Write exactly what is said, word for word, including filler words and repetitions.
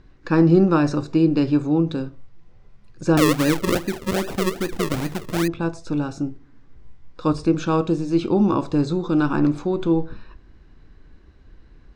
Kein Hinweis auf den, der hier wohnte. Seine Weltwirklichkeit für Private keinen Platz zu lassen. Trotzdem schaute sie sich um auf der Suche nach einem Foto,